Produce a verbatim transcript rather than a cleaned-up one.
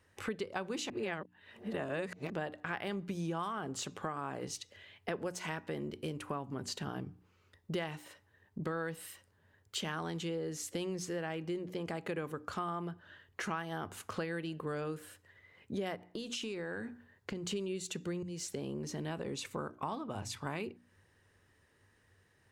predict. I wish we are, you know, but I am beyond surprised at what's happened in twelve months' time. Death, birth, challenges, things that I didn't think I could overcome, triumph, clarity, growth. Yet each year continues to bring these things and others for all of us, right?